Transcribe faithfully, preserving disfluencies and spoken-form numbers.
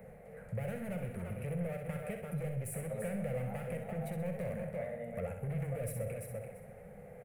Barang haram itu dikirim lewat paket yang diselipkan dalam paket kunci motor. Pelaku diduga sebagai